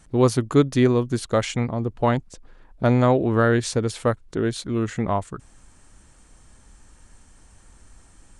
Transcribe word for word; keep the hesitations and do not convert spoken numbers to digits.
There was a good deal of discussion on the point, and no very satisfactory solution offered.